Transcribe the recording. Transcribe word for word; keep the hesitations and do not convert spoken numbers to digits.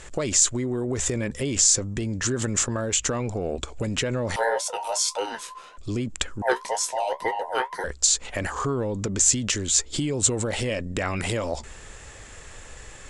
Twice we were within an ace of being driven from our stronghold when General Harris and his staff leaped recklessly upon the ramparts and hurled the besiegers heels over head downhill.